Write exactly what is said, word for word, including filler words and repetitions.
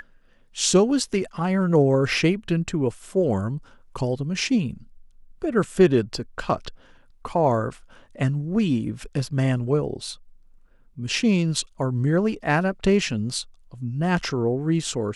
So is the iron ore shaped into a form called a machine, better fitted to cut, carve, and weave as man wills. Machines are merely adaptations of natural resources.